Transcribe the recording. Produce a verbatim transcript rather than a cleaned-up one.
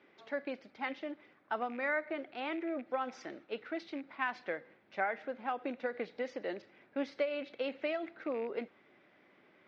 Turkey's detention of American Andrew Brunson, a Christian pastor charged with helping Turkish dissidents who staged a failed coup in